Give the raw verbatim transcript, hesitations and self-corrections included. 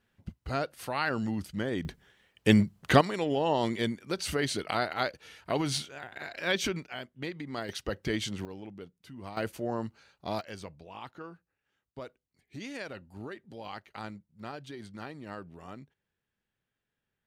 Pat Freiermuth made. And coming along, and let's face it, I I, I was I, I shouldn't I, maybe my expectations were a little bit too high for him uh, as a blocker, but he had a great block on Najeh's nine-yard run.